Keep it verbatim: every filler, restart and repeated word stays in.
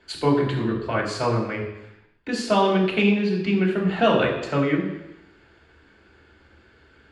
Spoken to replied sullenly, "This Solomon Kane is a demon from hell, I tell you."